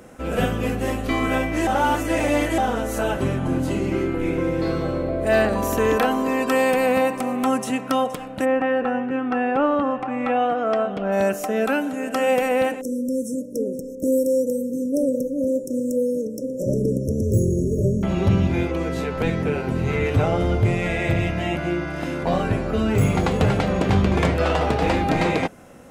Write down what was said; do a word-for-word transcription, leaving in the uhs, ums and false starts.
रंग दे तू रंग साहिब जी पिया, ऐसे रंग दे तू मुझको तेरे रंग में ओ पिया, ऐसे रंग दे तू मुझको तेरे रंग में ओ पिया। रंग मुझ पे कभी लागे नहीं और कोई